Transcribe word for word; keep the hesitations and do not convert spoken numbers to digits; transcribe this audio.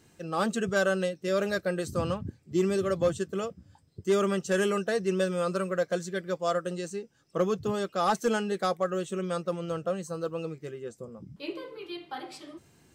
నాంచుడి బేరాన్ని తీవ్రంగా ఖండిస్తున్నాం. దీని మీద కూడా భవిష్యత్తులో తీవ్రమైన చర్యలు ఉంటాయి. దీని మీద మేము అందరం కూడా కలిసికట్టుగా పోరాటం చేసి ప్రభుత్వం యొక్క ఆస్తులన్నీ కాపాడే విషయంలో మేము అంత ముందు ఉంటాం. ఈ సందర్భంగా మీకు తెలియజేస్తున్నాం. ఇంటర్మీడియట్ పరీక్షలు